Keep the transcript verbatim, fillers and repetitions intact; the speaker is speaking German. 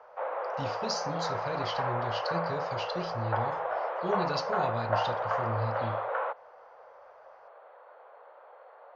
Die Fristen zur Fertigstellung der Strecke verstrichen jedoch, ohne dass Bauarbeiten stattgefunden hätten.